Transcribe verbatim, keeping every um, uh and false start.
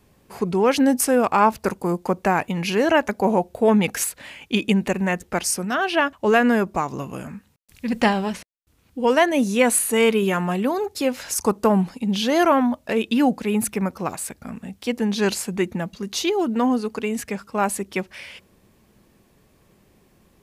Художницею, авторкою «Кота Інжира», такого комікс- і інтернет-персонажа Оленою Павловою. Вітаю вас! У Олени є серія малюнків з котом Інжиром і українськими класиками. Кіт Інжир сидить на плечі одного з українських класиків.